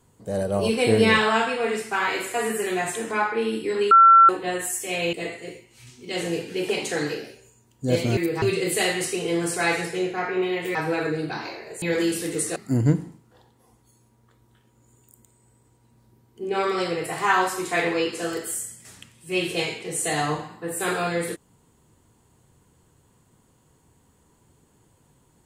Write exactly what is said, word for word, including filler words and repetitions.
that at all. You can, period. Yeah, a lot of people are just buying. It's because it's an investment property. Your lease does stay. It, it doesn't. They can't terminate it. Yes, it, you would have, instead of just being endless risers being the property manager, have whoever the new buyer is. Your lease would just go. Mm-hmm. Normally, when it's a house, we try to wait till it's vacant to sell. But some owners.